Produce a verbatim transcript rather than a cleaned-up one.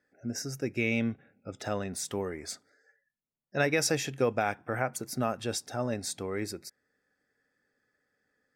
And this is the game of telling stories. And I guess I should go back. Perhaps it's not just telling stories, it's